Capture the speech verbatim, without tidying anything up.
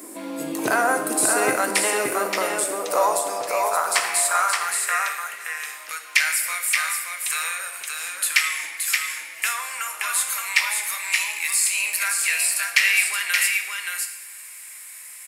I could say I never answered those new thoughts inside my head, but that's far from the truth. Don't know what's come over me. It seems like yesterday when I